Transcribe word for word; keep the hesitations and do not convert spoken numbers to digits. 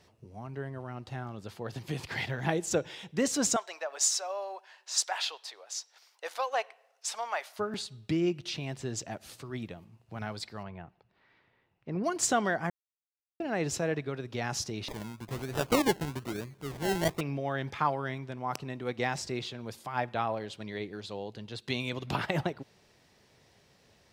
wandering around town as a fourth and fifth grader, right? So this was something that was so special to us. It felt like some of my first big chances at freedom when I was growing up. And one summer, I and I decided to go to the gas station because it was a favorite thing to do. There's really nothing more empowering than walking into a gas station with five dollars when you're eight years old and just being able to buy like